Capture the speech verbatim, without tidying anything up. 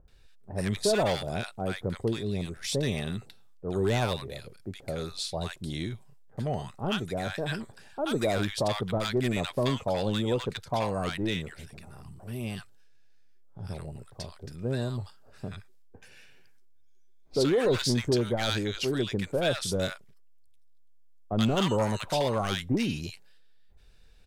Having said all that, I completely understand the reality of it because, like you, come on, I'm the guy. I'm, I'm the guy who's talked about getting a phone call and you look at the caller I D and you're thinking, oh man, I don't want to talk to them. So you're listening to a guy who has freely confessed that a number on a caller I D